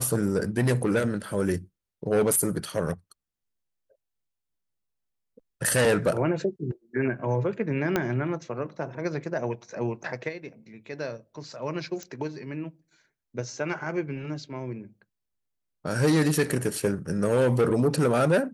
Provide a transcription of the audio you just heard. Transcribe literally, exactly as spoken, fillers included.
الدنيا كلها من حواليه وهو بس اللي بيتحرك. تخيل هو بقى. انا فاكر ان انا هو فاكر ان انا ان انا اتفرجت على حاجه زي كده، او او اتحكى لي قبل كده قصه، او انا شفت جزء منه. بس انا حابب ان انا اسمعه منك. هي دي فكرة الفيلم، ان هو بالريموت اللي معاه ده